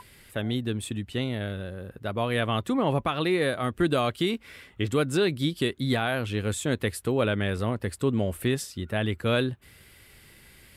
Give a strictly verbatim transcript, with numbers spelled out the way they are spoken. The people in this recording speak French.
Famille de M. Lupien, euh, d'abord et avant tout, mais on va parler euh, un peu de hockey. Et je dois te dire, Guy, que hier, j'ai reçu un texto à la maison, un texto de mon fils. Il était à l'école.